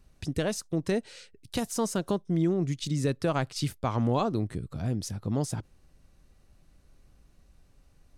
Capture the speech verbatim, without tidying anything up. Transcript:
Pinterest comptait quatre cent cinquante millions d'utilisateurs actifs par mois, donc euh, quand même, ça commence à